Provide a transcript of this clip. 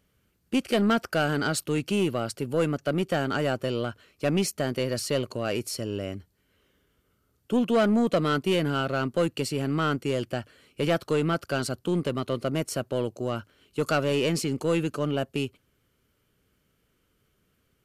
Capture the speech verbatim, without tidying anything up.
Pitkän matkaa hän astui kiivaasti, voimatta mitään ajatella ja mistään tehdä selkoa itselleen. Tultuaan muutamaan tienhaaraan poikkesi hän maantieltä ja jatkoi matkaansa tuntematonta metsäpolkua, joka vei ensin koivikon läpi